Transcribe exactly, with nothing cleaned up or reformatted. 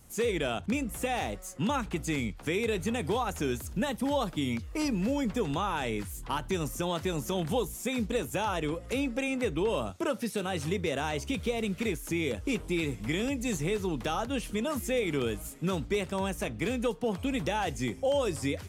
Feira, Mindset, Marketing, Feira de Negócios, Networking e muito mais. Atenção, atenção, você empresário, empreendedor, profissionais liberais que querem crescer e ter grandes resultados financeiros. Não percam essa grande oportunidade. Hoje,